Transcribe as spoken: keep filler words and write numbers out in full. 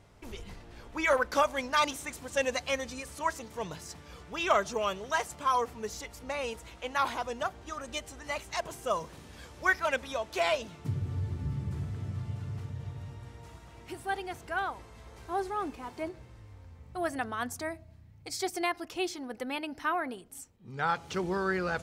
We are recovering ninety-six percent of the energy it's sourcing from us. We are drawing less power from the ship's mains and now have enough fuel to get to the next episode. We're gonna be okay. It's letting us go. I was wrong, Captain. It wasn't a monster. It's just an application with demanding power needs. Not to worry, Left.